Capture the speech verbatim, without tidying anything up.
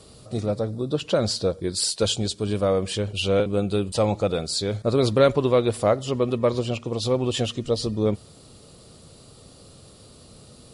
W ostatnich latach były dość częste, więc też nie spodziewałem się, że będę całą kadencję. Natomiast brałem pod uwagę fakt, że będę bardzo ciężko pracował, bo do ciężkiej pracy byłem